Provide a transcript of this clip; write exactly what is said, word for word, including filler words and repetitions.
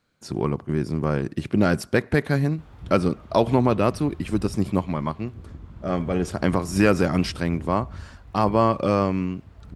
zu Urlaub gewesen, weil ich bin da als Backpacker hin. Also auch nochmal dazu, ich würde das nicht nochmal machen, ähm, weil es einfach sehr, sehr anstrengend war. Aber ähm,